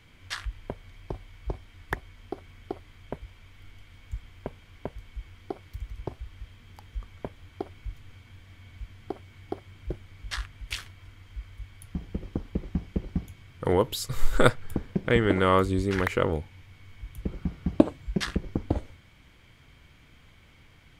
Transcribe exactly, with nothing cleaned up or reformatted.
Oh, whoops. I didn't even know I was using my shovel.